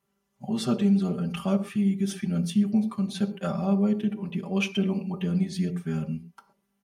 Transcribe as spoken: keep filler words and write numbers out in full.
Außerdem soll ein tragfähiges Finanzierungskonzept erarbeitet und die Ausstellung modernisiert werden.